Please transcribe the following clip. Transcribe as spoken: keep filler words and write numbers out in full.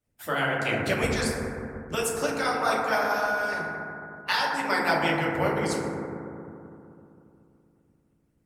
for entertainment. Can we just, let's click on like, uh, athlete might not be a good point because